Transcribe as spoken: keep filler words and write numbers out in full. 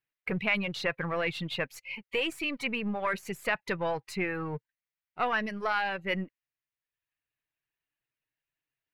companionship and relationships, they seem to be more susceptible to, oh, I'm in love, and